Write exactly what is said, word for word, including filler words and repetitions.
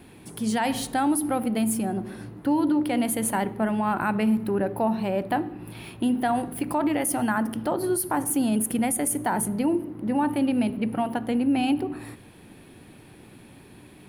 que já estamos providenciando tudo o que é necessário para uma abertura correta. Então, ficou direcionado que todos os pacientes que necessitassem de um, de um atendimento, de pronto atendimento,